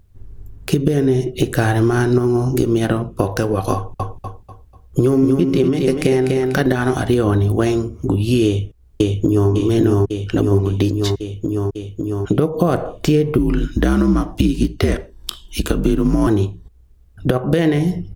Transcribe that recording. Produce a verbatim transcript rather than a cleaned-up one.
ki bene i kare ma nwongo gimito poke woko. Nyom me time keken ka dano aryo-ni weng guye nyom meno labongo dic. Dog ot tye dul dano ma pigi tek i kabedo moni dok bene